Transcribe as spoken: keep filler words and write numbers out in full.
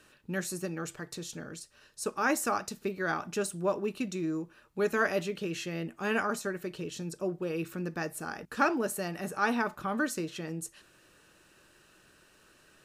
nurses and nurse practitioners. So I sought to figure out just what we could do with our education and our certifications away from the bedside. Come listen as I have conversations